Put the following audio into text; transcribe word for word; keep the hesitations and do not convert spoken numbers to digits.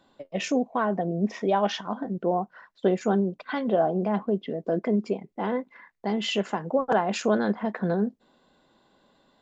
学术化的名词要少很多，所以说你看着应该会觉得更简单。但是反过来说呢，它可能